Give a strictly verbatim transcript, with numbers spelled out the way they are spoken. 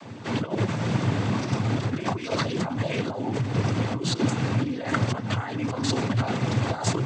รู้สึกดีและผ่อนคลายมีความสุขนะครับล่าสุด